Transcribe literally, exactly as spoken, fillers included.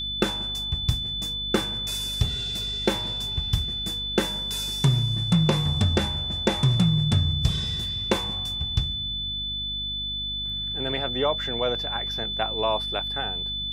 And then we have the option whether to accent that last left hand.